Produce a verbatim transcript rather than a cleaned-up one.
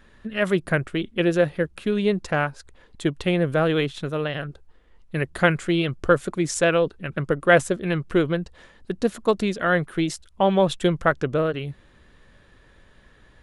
In every country, it is a Herculean task to obtain a valuation of the land. In a country imperfectly settled and progressive in improvement, the difficulties are increased almost to impracticability.